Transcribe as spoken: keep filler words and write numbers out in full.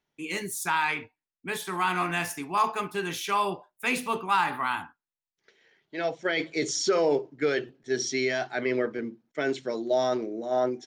the inside, Mister Ron Onesti. Welcome to the show, Facebook Live, Ron. You know, Frank, it's so good to see you. I mean, we've been friends for a long, long